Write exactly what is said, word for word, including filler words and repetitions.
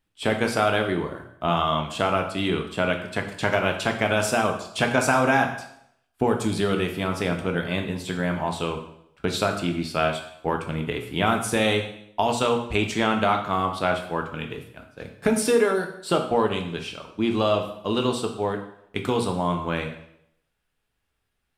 Check us out everywhere. Um, shout out to you. Check, check, check, out, check out us out. Check us out at four two zero day fiance on Twitter and Instagram. Also, twitch.tv slash 420 day fiance. Also, patreon.com slash 420 day fiance. Consider supporting the show. We love a little support. It goes a long way.